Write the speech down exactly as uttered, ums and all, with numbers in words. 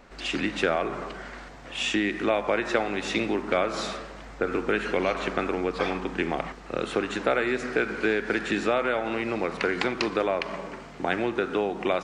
și liceal și la apariția unui singur caz pentru preșcolar și pentru învățământul primar. Solicitarea este de precizare a unui număr, spre exemplu, de la mai multe două clase